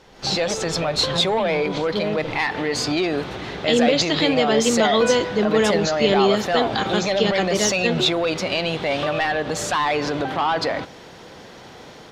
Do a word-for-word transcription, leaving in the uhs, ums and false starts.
Just as much joy working with at-risk youth as I do being on a set of a ten million dollar film. We're going to bring the same joy to anything, no matter the size of the project.